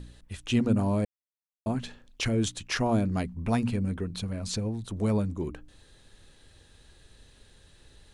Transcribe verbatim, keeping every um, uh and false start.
If Jim and I chose to try and make blank immigrants of ourselves, well and good.